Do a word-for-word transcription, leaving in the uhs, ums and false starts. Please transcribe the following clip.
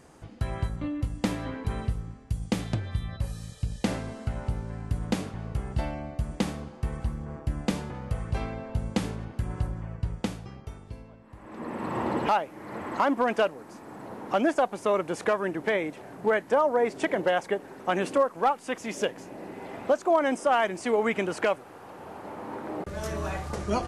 Hi, I'm Brent Edwards. On this episode of Discovering DuPage, we're at Del Rey's Chicken Basket on historic Route sixty-six. Let's go on inside and see what we can discover. Well,